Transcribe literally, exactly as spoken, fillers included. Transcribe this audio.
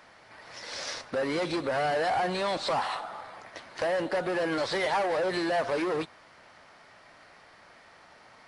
بل يجب هذا أن ينصح، فإن قبل النصيحة وإلا فيهجر.